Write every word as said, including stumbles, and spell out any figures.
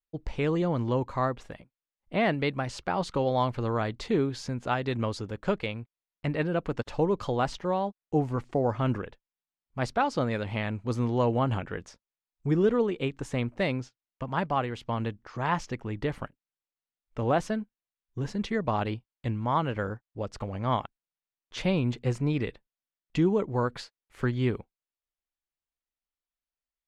paleo and low-carb thing, and made my spouse go along for the ride too since I did most of the cooking, and ended up with a total cholesterol over four hundred. My spouse, on the other hand, was in the low one hundreds. We literally ate the same things, but my body responded drastically different. The lesson? Listen to your body and monitor what's going on. Change is needed. Do what works for you.